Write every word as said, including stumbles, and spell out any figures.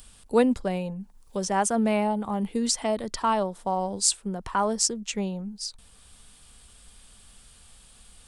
Gwynplaine was as a man on whose head a tile falls from the palace of dreams.